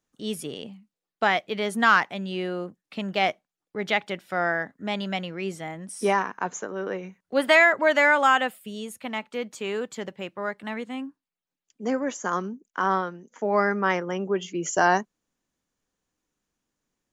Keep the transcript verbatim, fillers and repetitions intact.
easy, but it is not, and you can get rejected for many, many reasons. Yeah, absolutely. Was there were there a lot of fees connected too to the paperwork and everything? There were some. Um, for my language visa,